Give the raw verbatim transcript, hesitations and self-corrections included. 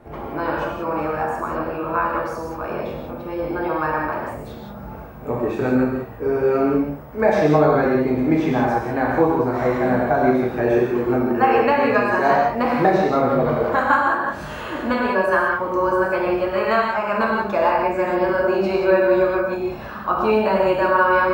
Nagyon sok jó név lesz majd a Brillohárnyos szófai, úgyhogy nagyon várom már ezt is. Oké, és rendben. Mesélj magadról egyébként, mit csinálsz, hogyha nem fotóznak helyben, nem fellépsz, hogyha esetleg nem... Nem, nem igazán. Mesélj magadról. Nem igazán fotóznak egyébként, nem, engem nem úgy kell elképzelni, hogy az a dé dzsé hölgy vagyok, aki, aki minden héten valamilyen